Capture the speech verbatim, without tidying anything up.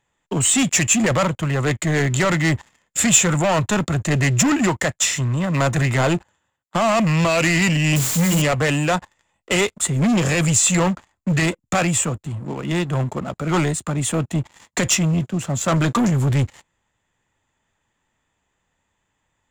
Aussi, Cecilia Bartoli avec euh, Gheorghe Fischer vont interpréter de Giulio Caccini, un madrigal, Amarili, mia bella, et c'est une révision de Parisotti. Vous voyez, donc on a Pergolesi, Parisotti, Caccini, tous ensemble, comme je vous dis.